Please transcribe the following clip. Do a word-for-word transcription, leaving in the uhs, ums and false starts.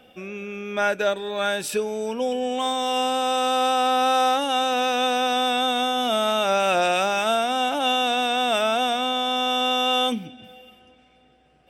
محمد رسول الله